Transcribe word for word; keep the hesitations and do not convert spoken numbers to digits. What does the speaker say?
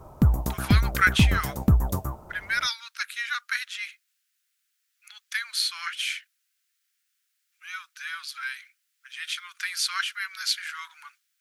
Tô falando pra ti, ó. Primeira luta aqui já perdi. Não tenho sorte. Meu Deus, velho. A gente não tem sorte mesmo nesse jogo, mano.